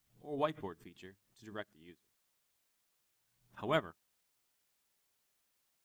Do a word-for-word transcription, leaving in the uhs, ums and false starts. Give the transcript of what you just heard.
or whiteboard feature to direct the user. However,